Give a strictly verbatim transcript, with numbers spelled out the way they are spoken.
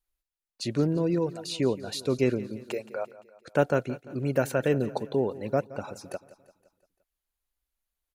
自分のような死を成し遂げる人間が再び生み出されぬことを願ったはずだ。